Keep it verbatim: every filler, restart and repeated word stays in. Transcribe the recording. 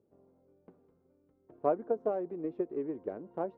Fabrika sahibi Neşet Evirgen, taş